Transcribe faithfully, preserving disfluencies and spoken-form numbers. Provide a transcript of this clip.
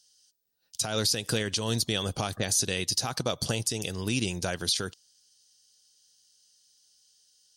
Tyler Saint Clair joins me on the podcast today to talk about planting and leading diverse churches.